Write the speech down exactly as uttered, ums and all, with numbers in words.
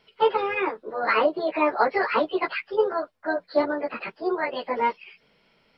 해가 뭐 아이디가 어저 아이디가 바뀌는 거, 그 기업번호 다 바뀌는 거에 대해서는